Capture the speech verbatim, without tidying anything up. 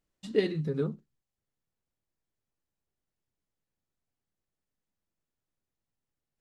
dele, entendeu?